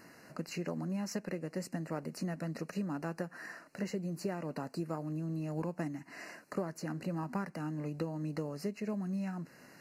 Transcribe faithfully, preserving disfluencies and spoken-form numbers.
cât și România se pregătesc pentru a deține pentru prima dată președinția rotativă a Uniunii Europene. Croația în prima parte a anului două mii douăzeci, România